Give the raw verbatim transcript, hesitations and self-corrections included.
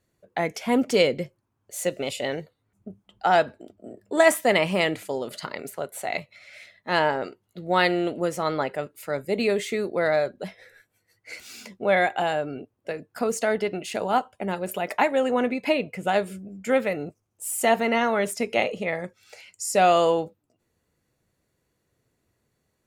attempted submission uh, less than a handful of times, let's say. Um, one was on like a for a video shoot where a where um, the co-star didn't show up, and I was like, I really want to be paid because I've driven seven hours to get here. So